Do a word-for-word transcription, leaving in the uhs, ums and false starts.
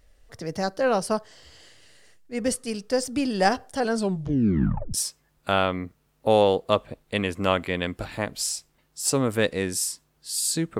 aktiviteter da, så vi bestilte oss billett til en sånn boots. Um, all up in his noggin, and perhaps some of it is super